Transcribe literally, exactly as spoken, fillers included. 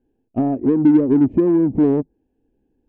uh, in the uh, in the showroom floor.